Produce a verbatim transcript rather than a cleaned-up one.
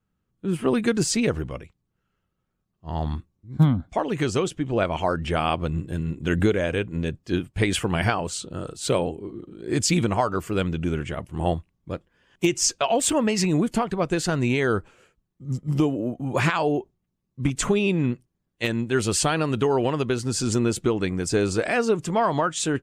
It was really good to see everybody. Um, hmm. Partly because those people have a hard job and, and they're good at it, and it, it pays for my house. Uh, so it's even harder for them to do their job from home. But it's also amazing, and we've talked about this on the air, the how between, and there's a sign on the door of one of the businesses in this building that says, as of tomorrow, March